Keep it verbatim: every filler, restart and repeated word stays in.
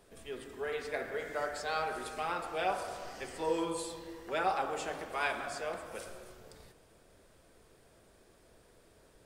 It feels great. It's got a great dark sound. It responds well. It flows well. I wish I could buy it myself, but